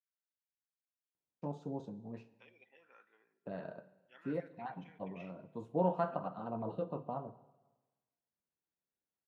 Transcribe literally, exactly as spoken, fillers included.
نص موسم ومشي. حلو حلو ال- يا عم في ايه يا جدعان؟ ماتشين طب وتمشي. آه، تصبروا حتى على ما الخطه تتعمل.